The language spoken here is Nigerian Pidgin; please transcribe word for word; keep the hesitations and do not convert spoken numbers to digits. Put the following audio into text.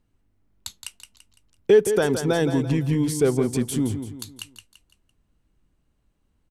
eight times nine go give you seventy-two.